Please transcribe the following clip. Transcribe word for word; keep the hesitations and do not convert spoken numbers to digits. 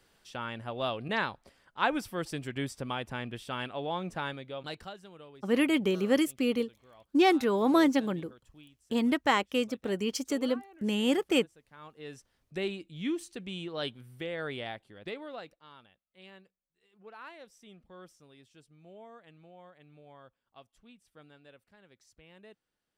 Shine, hello. Now, I was first introduced to My Time to Shine a long time ago. My cousin would always അവരുടെ delivery സ്പീഡിൽ ഞാൻ രോമാഞ്ചം കൊണ്ടു. എന്റെ package പ്രതീക്ഷിച്ചതിലും നേരത്തെ. They used to be like very accurate. They were like on it. And what I have seen personally is just more and more and more of tweets from them that have kind of expanded.